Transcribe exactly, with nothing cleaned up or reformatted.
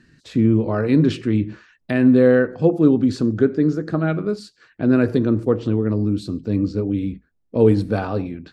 to our industry. And there hopefully will be some good things that come out of this. And then I think, unfortunately, we're going to lose some things that we always valued.